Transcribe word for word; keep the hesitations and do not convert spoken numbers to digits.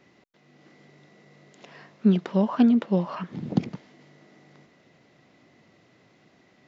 неплохо неплохо